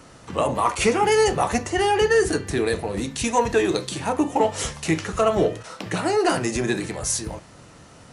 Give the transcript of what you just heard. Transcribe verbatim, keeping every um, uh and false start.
まあ、負けられない負けてられないですっていうね、この意気込みというか気迫、この結果からもうガンガンにじみ出てきますよ。